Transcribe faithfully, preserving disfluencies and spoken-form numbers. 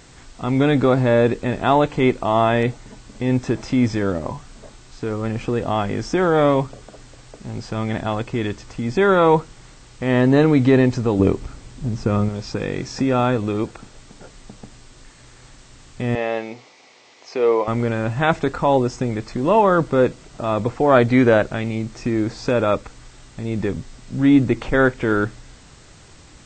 I'm going to go ahead and allocate I into T zero. So initially I is zero, and so I'm going to allocate it to T zero, and then we get into the loop. And so I'm going to say Ci loop, and so I'm going to have to call this thing to toLower, but uh, before I do that I need to set up, I need to read the character